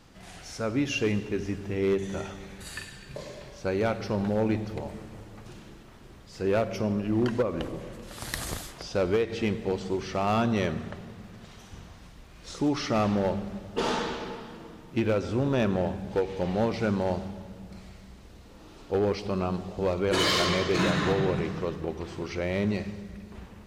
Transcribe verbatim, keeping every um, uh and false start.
sa više intenziteta, sa jačom molitvom, sa jačom ljubavlju, sa većim poslušanjem, slušamo i razumemo koliko možemo ovo što nam ova velika nedelja govori kroz bogosluženje,